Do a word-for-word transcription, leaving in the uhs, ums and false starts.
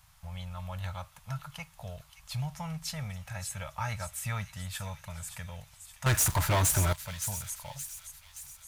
もうみんな盛り上がって、なんか結構地元のチームに対する愛が強いって印象だったんですけど、ドイツとかフランスでもやっぱりそうですか？